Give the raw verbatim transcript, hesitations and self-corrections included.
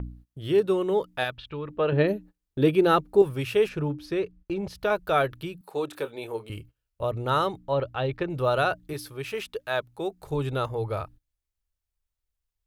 ये दोनों app store पर हैं, लेकिन आपको विशेष रूप से इंस्टाकार्ट की खोज करनी होगी और नाम और आइकन द्वारा इस विशिष्ट ऐप को खोजना होगा।